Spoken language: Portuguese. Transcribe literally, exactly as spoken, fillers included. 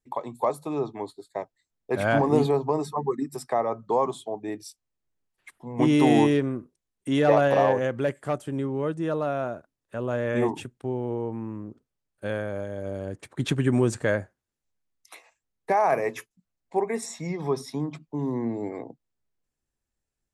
em quase todas as músicas, cara. É tipo É, uma das e, minhas bandas favoritas, cara. Eu adoro o som deles. Tipo, muito e, e ela teatral. é, é Black Country New World e ela, ela é Eu, tipo, hum, é, tipo, que tipo de música é? cara, é tipo progressivo, assim, tipo um.